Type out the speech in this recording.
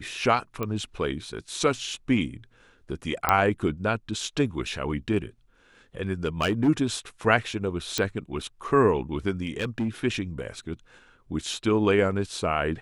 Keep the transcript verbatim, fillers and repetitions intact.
shot from his place at such speed that the eye could not distinguish how he did it, and in the minutest fraction of a second was curled within the empty fishing basket, which still lay on its side,